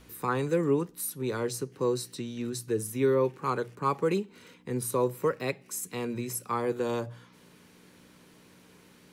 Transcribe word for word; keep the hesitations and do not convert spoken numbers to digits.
Find the roots. We are supposed to use the zero product property and solve for x, and these are the